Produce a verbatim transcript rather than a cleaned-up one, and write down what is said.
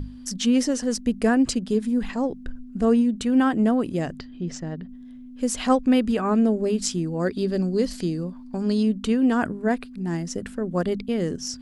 Jesus has begun to give you help, though you do not know it yet, he said. His help may be on the way to you or even with you, only you do not recognize it for what it is.